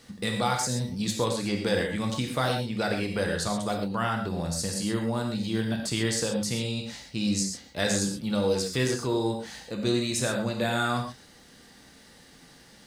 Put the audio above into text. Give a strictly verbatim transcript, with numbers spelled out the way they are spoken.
In boxing, you're supposed to get better. If you're going to keep fighting, you got to get better. It's almost like LeBron doing. Since year one to year to year seventeen, he's, as his, you know, his physical abilities have went down,